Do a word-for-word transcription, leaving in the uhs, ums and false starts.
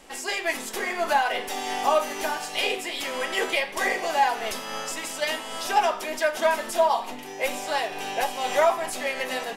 Sleep and scream about it. Oh, your conscience eats at you and you can't breathe without me. See, Slim? Shut up, bitch, I'm trying to talk. Hey, Slim, that's my girlfriend screaming in the